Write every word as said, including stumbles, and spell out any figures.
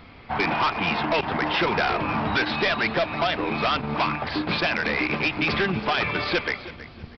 In hockey's ultimate showdown, the Stanley Cup Finals on Fox, Saturday, eight Eastern, five Pacific.